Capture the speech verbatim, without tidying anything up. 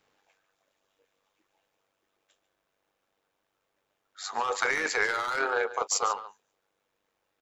смотреть реальные пацаны